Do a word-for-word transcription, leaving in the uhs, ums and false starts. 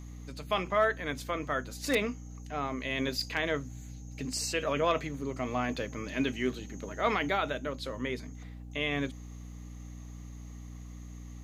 It's a fun part, and it's a fun part to sing, um, and it's kind of considered, like a lot of people who look online type, and the end of Eulogy, people are like, oh my god, that note's so amazing. And it's